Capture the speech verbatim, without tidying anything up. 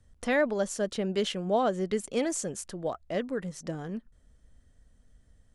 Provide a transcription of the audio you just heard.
Terrible as such ambition was, it is innocence to what Edward has done.